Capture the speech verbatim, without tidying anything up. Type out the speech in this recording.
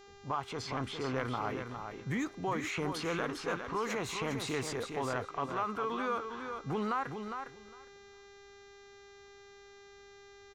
bahçe şemsiyelerine ait. Büyük boy şemsiyeler ise proje şemsiyesi olarak adlandırılıyor. Bunlar